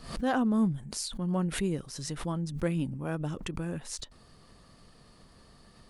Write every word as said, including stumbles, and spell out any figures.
There are moments when one feels as if one's brain were about to burst.